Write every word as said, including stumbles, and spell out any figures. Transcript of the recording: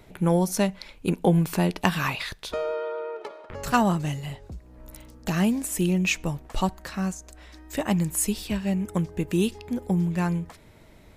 Diagnose im Umfeld erreicht. Trauerwelle, dein Seelensport-Podcast für einen sicheren und bewegten Umgang